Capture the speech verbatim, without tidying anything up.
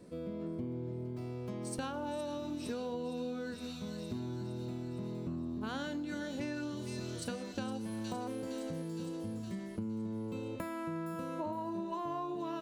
South shores and your hills so tough.